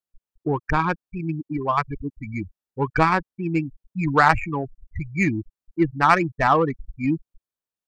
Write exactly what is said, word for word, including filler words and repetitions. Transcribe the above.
or God seeming illogical to you, or God seeming irrational to you is not a valid excuse